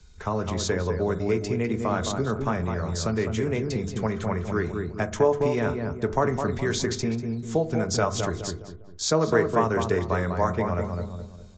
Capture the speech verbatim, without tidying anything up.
Collegy sail aboard the eighteen eighty-five schooner Pioneer on Sunday, June eighteenth, twenty twenty-three, at twelve p m, departing from Pier sixteen, Fulton and South Streets. Celebrate Father's Day by embarking on a